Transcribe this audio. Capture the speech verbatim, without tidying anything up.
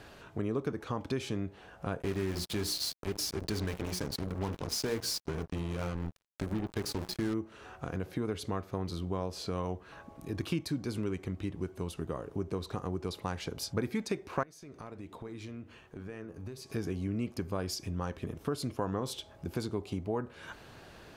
When you look at the competition, uh, it is just, it's it doesn't make any sense. You know, the OnePlus six, the, the um, the Google Pixel two, uh, and a few other smartphones as well. So the Key two doesn't really compete with those regard with those with those flagships. But if you take pricing out of the equation, then this is a unique device in my opinion. First and foremost, the physical keyboard.